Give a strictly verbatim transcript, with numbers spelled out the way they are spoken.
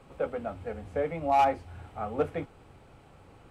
They've been done. They've been saving lives, uh, lifting